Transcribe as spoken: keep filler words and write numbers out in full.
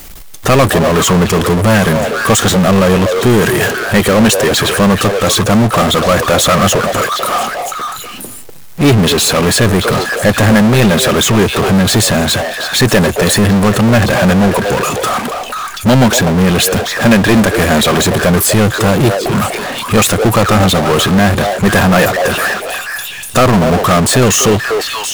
Talokin oli suunniteltu väärin, koska sen alla ei ollut pyöriä, eikä omistaja siis voinut ottaa sitä mukaansa vaihtaessaan asuinpaikkaa. Ihmisessä oli se vika, että hänen mielensä oli suljettu hänen sisäänsä, siten ettei siihen voitu nähdä hänen ulkopuoleltaan. Momoksen mielestä hänen rintakehänsä olisi pitänyt sijoittaa ikkuna, josta kuka tahansa voisi nähdä, mitä hän ajattelee. Tarun mukaan Zeus